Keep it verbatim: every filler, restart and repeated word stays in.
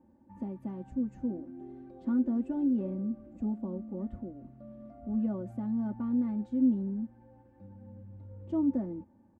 在在处处，常得庄严诸佛国土，无有三恶八难之名。众等